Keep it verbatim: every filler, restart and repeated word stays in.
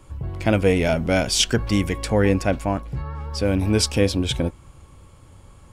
kind of a uh, scripty Victorian type font. So in this case, I'm just going to